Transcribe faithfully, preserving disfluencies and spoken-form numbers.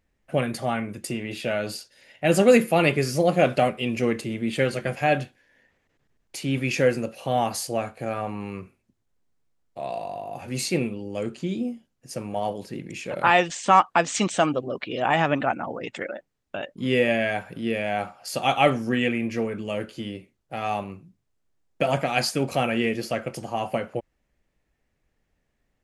point in time with the T V shows. And it's like really funny because it's not like I don't enjoy T V shows. Like I've had T V shows in the past, like um oh, have you seen Loki? It's a Marvel T V show. I've saw I've seen some of the Loki. I haven't gotten all the way through it, but Yeah, yeah. So I, I really enjoyed Loki. Um, but like I still kind of yeah, just like got to the halfway point.